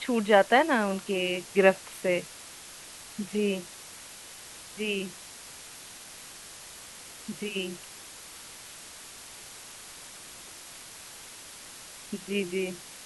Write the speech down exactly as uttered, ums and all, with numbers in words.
छूट जाता है ना उनके गिरफ्त से। जी। जी। जी। जी। जी।